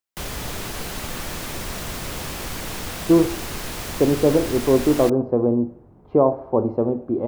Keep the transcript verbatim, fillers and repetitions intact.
twenty-seven April two thousand seven, twelve forty-seven p m